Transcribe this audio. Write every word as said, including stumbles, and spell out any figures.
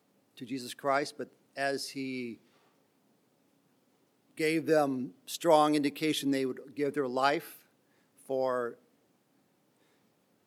to Jesus Christ, but as he gave them strong indication they would give their life for